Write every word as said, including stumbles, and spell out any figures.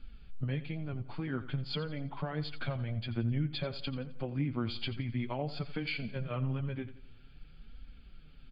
making them clear concerning Christ coming to the New Testament believers to be the all-sufficient and unlimited